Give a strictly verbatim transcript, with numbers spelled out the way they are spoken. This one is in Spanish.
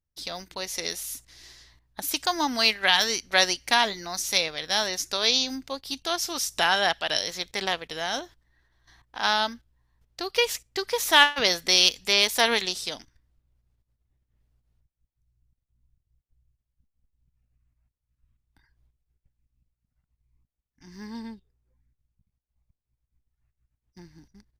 religión, pues es así como muy radi- radical, no sé, ¿verdad? Estoy un poquito asustada, para decirte la verdad. Am, ¿tú qué, tú qué sabes de, de esa religión? Ujú, ujú.